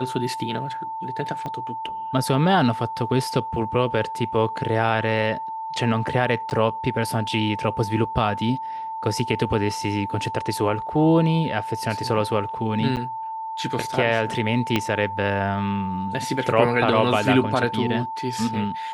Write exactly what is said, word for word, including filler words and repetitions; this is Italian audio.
il suo destino, cioè, letteralmente ha fatto tutto. Ma secondo me hanno fatto questo pur proprio per tipo creare, cioè non creare troppi personaggi troppo sviluppati, così che tu potessi concentrarti su alcuni e affezionarti Sì. solo su alcuni, Mm, Ci può perché stare, sì. altrimenti sarebbe mm, Eh sì, perché poi magari troppa devono roba da sviluppare concepire. tutti, sì. Mhm.